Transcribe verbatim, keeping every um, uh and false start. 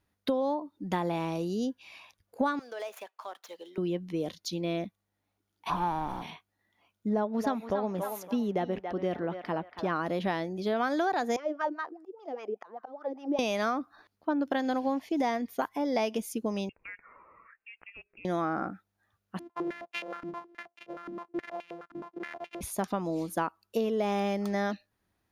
da lei, quando lei si accorge che lui è vergine, eh, la usa un po' come sfida per poterlo accalappiare, cioè dice: ma allora se hai, ma dimmi la verità, hai paura di me, no? Quando prendono confidenza è lei che si comincia a, a questa famosa Hélène.